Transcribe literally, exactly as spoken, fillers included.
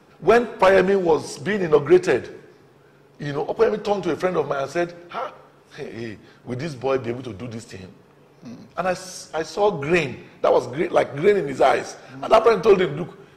When Opeyemi was being inaugurated, you know, Opeyemi turned to a friend of mine and said, "Ha, hey, hey, will this boy be able to do this thing?" Mm. And I, I saw grain. That was great, like grain in his eyes. Mm. And that friend told him, "Look,